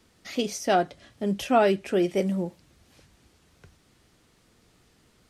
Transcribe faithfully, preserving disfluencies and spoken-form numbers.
Uchusod yn troi trwyddyn nhw.